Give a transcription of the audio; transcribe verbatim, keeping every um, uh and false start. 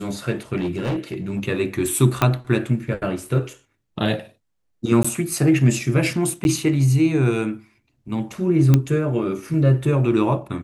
ancêtres les Grecs, donc avec euh, Socrate, Platon puis Aristote. Ouais. Et ensuite, c'est vrai que je me suis vachement spécialisé euh, dans tous les auteurs euh, fondateurs de l'Europe.